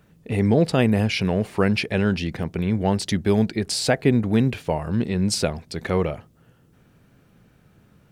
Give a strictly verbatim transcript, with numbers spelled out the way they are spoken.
A multinational French energy company wants to build its second wind farm in South Dakota.